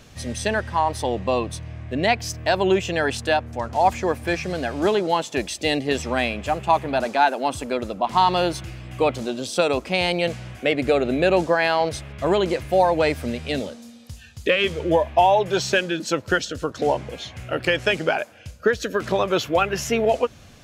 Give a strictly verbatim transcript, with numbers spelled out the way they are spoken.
Some center console boats. The next evolutionary step for an offshore fisherman that really wants to extend his range. I'm talking about a guy that wants to go to the Bahamas, go up to the DeSoto Canyon, maybe go to the middle grounds, or really get far away from the inlet. Dave, we're all descendants of Christopher Columbus. Okay, think about it. Christopher Columbus wanted to see what was